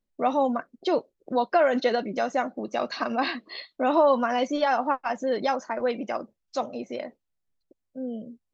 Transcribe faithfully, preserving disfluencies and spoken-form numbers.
然后马就我个人觉得比较像胡椒汤吧。然后马来西亚的话是药材味比较重一些。嗯。